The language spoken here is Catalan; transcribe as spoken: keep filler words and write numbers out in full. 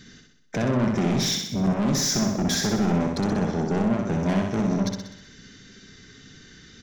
Tanmateix, només se'n conserva una torre rodona danyada i un